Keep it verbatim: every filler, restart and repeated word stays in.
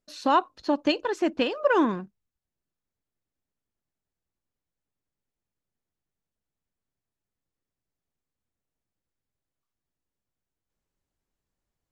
Só, só tem para setembro?